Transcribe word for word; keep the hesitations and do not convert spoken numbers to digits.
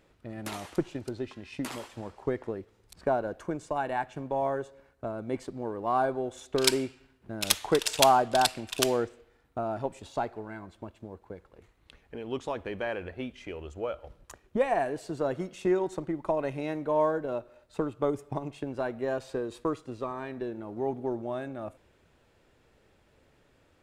and uh, puts you in position to shoot much more quickly. It's got uh, twin slide action bars, uh, makes it more reliable, sturdy, uh, quick slide back and forth, uh, helps you cycle rounds much more quickly. And it looks like they've added a heat shield as well. Yeah, this is a heat shield. Some people call it a hand guard. Uh, serves both functions, I guess, as first designed in uh, World War One. Uh,